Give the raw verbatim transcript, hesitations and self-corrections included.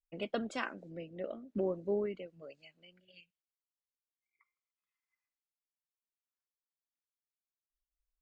cái tâm trạng của mình nữa, buồn vui đều mở nhạc lên nghe.